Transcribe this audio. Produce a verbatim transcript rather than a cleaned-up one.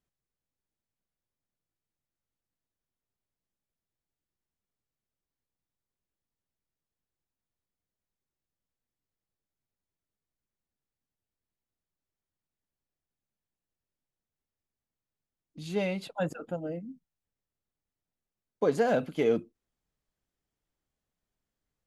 Gente, mas eu também. Pois é, porque eu